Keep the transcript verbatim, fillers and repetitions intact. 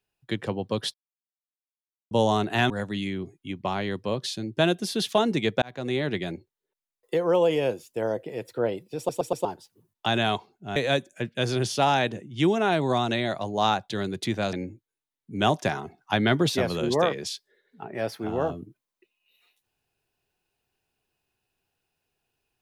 good couple books on Amazon, wherever you you buy your books. And Bennett, this is fun to get back on the air again. It really is, Derek. It's great. Just like last times. I know. I, I, as an aside, you and I were on air a lot during the two thousand meltdown. I remember some yes, of those we days. Uh, yes, we were. Um,